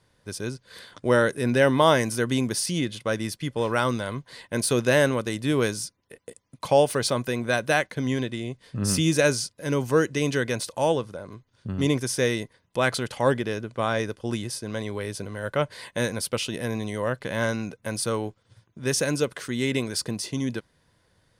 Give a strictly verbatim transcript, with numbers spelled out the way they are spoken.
this is, where in their minds they're being besieged by these people around them, and so then what they do is call for something that that community mm. sees as an overt danger against all of them, mm. meaning to say blacks are targeted by the police in many ways in America, and especially in New York, and and so this ends up creating this continued